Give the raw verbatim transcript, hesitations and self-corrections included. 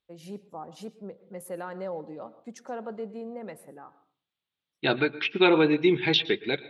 Jeep var. Jeep mesela ne oluyor? Küçük araba dediğin ne mesela? Ya, böyle küçük araba dediğim hatchback'ler.